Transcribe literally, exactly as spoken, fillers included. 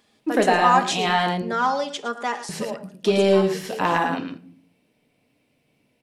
but for them and knowledge of that sort. Give um,